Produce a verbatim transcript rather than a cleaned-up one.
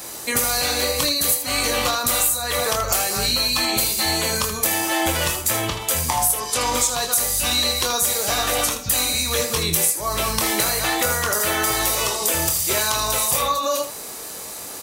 Right, stay by my side, girl, I need you. So don't try to flee, cause you have to be with me this one night, girl.